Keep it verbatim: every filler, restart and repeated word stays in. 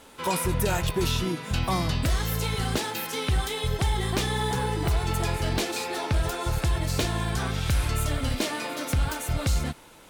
قاصدک بشی آن رفتی و رفتی و این دل من منتظر بشنوه آخر شب صدای گرم تو از پشت